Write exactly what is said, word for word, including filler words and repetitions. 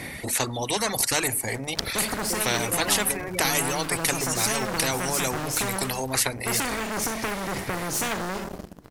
فالموضوع ده مختلف فاهمني. ف- فانا شايف ان انت عادي اه تتكلم معاه وبتاع، وهو لو ممكن يكون هو مثلا ايه